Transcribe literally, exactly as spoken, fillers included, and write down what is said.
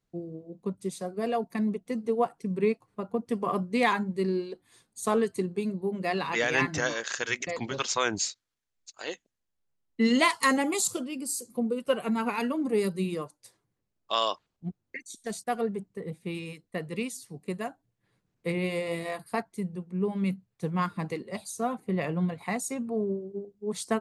وكنت شغالة، وكان بتدي وقت بريك فكنت بقضيه عند ال- صالة البينج بونج ألعب يعني انت يعني مع خريجة الأولاد كمبيوتر وكده. ساينس صحيح؟ لا أنا مش خريج الس- كمبيوتر، أنا علوم رياضيات. اه. ما كنتش أشتغل بالت... في التدريس وكده. إيه، خدت دبلومة معهد الإحصاء في العلوم الحاسب و- واشتغلت